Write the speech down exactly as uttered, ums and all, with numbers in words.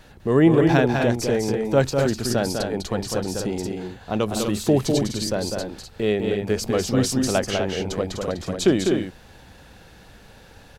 Marine Le Pen getting thirty-three percent in twenty seventeen and obviously forty-two percent in this most recent election in twenty twenty-two.